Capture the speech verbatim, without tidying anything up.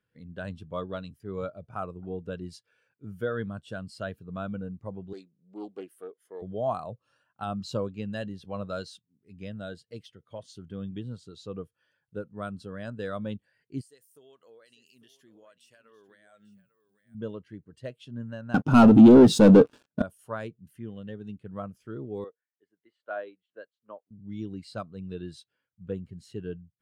in danger by running through a, a part of the world that is very much unsafe at the moment and probably will be for, for a while. Um, so again, that is one of those, again, those extra costs of doing business that sort of that runs around there. I mean, is there thought or any industry-wide chatter around military protection in that part of the area so that uh, freight and fuel and everything can run through, or is at this stage that's not really something that is being considered